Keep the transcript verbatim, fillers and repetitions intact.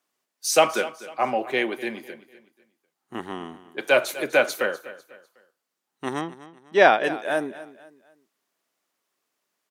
something, I'm okay with anything. Mm-hmm. If that's if that's fair. Mm-hmm. Yeah, and and